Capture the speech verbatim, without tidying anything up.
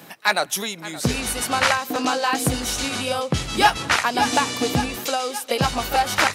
and I dream music. Music is my life and my life's in the studio. Yep, and I'm back with new flows. They love my first track.